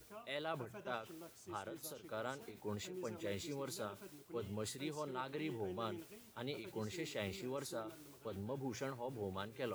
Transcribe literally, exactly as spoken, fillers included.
एला भट्टाक भारत सरकारान एकोणशे पंच्याऐंशी वर्सा पद्मश्री हो नागरी भोवमान आनी एकोणशे शहाऐंशी वर्सा पद्मभूषण हो भोवमान केलो.